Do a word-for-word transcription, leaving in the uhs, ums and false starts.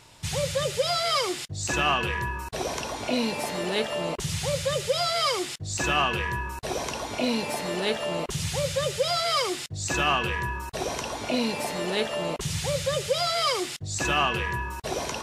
It's a gift! Solid. It's liquid. It's a gift! Solid. It's liquid. It's a gift! Solid. It's liquid. It's a gift! Solid.